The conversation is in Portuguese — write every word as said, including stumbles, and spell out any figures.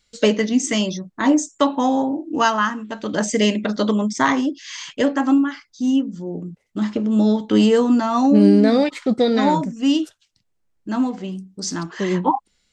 suspeita de incêndio. Aí tocou o alarme para todo, a sirene para todo mundo sair. Eu estava no arquivo, no arquivo morto, e eu não, Não escutou não nada. ouvi, não ouvi o sinal. Foi.